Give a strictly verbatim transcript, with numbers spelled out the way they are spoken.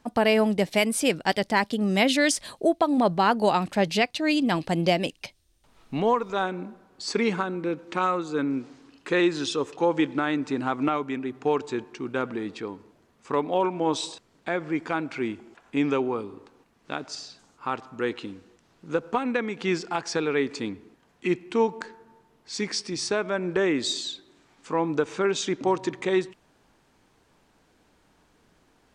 parehong defensive at attacking measures upang mabago ang trajectory ng pandemic. More than three hundred thousand cases of COVID nineteen have now been reported to W H O from almost every country in the world. That's heartbreaking. The pandemic is accelerating. It took sixty-seven days from the first reported case